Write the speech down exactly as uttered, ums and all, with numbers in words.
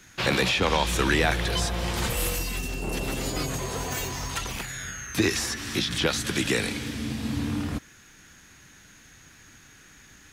and they shut off the reactors. This is just the beginning.